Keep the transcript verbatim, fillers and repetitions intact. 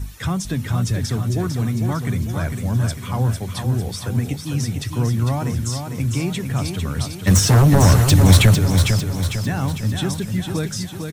Constant Contact's award-winning marketing platform has powerful tools that make it easy to grow your audience, engage your customers, and sell more to boost your business. Now, in just a few clicks,